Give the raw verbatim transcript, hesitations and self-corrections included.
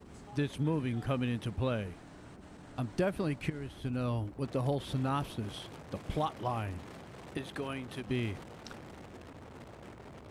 this movie coming into play. I'm definitely curious to know what the whole synopsis, the plot line, is going to be.